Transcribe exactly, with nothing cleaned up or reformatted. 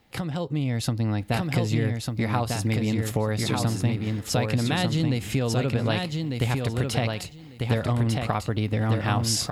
come help me or something like that, because your your house like is maybe in the forest or something. So I can imagine they feel a little bit like they have to protect their own property, their own house.